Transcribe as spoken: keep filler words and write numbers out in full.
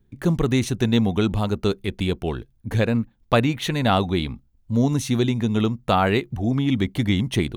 വടക്കം പ്രദേശത്തിന്റെ മുകൾഭാഗത്ത് എത്തിയപ്പോൾ ഖരൻ പരീക്ഷണനാകുകയും മൂന്ന് ശിവലിംഗങ്ങളും താഴെ ഭൂമിയിൽ വെയ്ക്കുകയും ചെയ്തു